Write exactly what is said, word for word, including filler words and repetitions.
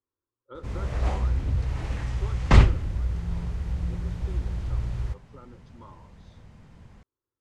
At that time, quite certain it was being something of planet Mars.